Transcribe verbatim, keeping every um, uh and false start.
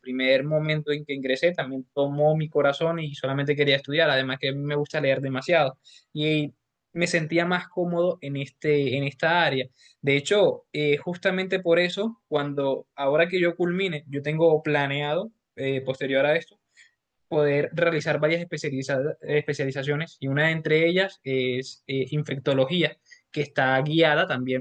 primer momento en que ingresé también tomó mi corazón y solamente quería estudiar, además que me gusta leer demasiado y me sentía más cómodo en este, en esta área. De hecho, eh, justamente por eso, cuando ahora que yo culmine, yo tengo planeado, eh, posterior a esto, poder realizar varias especializa- especializaciones y una de entre ellas es eh, infectología, que está guiada también